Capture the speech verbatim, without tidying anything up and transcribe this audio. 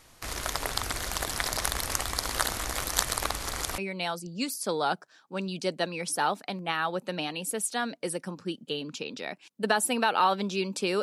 Your nails used to look when you did them yourself, and now with the Mani system is a complete game changer. The best thing about Olive and June too